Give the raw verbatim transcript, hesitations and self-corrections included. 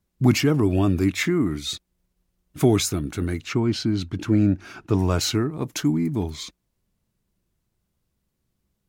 whichever one they choose. Force them to make choices between the lesser of two evils.